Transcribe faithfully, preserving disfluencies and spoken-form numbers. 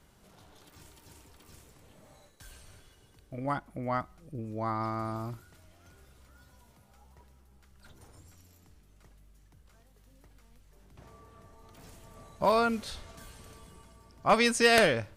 Wah, wah, wah. Und offiziell